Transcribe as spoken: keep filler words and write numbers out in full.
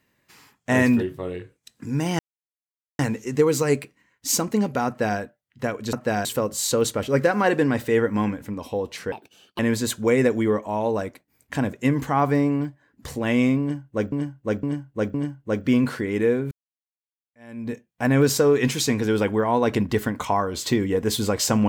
And that's pretty funny. Man, and there was like something about that that just that felt so special. Like that might have been my favorite moment from the whole trip. And it was this way that we were all like kind of improving, playing, like like like like being creative. And and it was so interesting because it was like we're all like in different cars too. Yeah, this was like someone